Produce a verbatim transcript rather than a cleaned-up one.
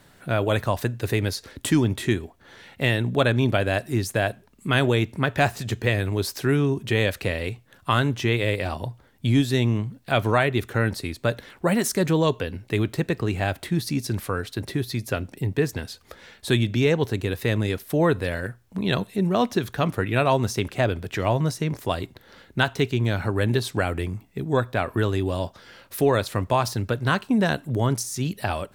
uh, what I call the famous two and two. And what I mean by that is that my way, my path to Japan was through J F K on J A L, using a variety of currencies. But right at Schedule Open, they would typically have two seats in first and two seats on, in business. So you'd be able to get a family of four there, you know, in relative comfort. You're not all in the same cabin, but you're all in the same flight, not taking a horrendous routing. It worked out really well for us from Boston. But knocking that one seat out